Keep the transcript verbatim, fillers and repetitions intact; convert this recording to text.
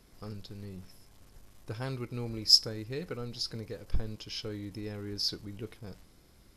underneath. The hand would normally stay here, but I'm just going to get a pen to show you the areas that we look at.